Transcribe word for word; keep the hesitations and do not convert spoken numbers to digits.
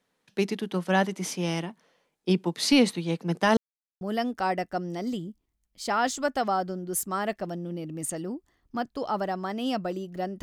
σπίτι του το βράδυ τη Σιέρα, οι υποψίες του για εκμετάλλευση ಮುಲಂಕಾಡಕಂನಲ್ಲಿ ಶಾಶ್ವತವಾದೊಂದು ಸ್ಮಾರಕವನ್ನು ನಿರ್ಮಿಸಲು ಮತ್ತು ಅವರ ಮನೆಯ ಬಳಿ ಗ್ರಂಥ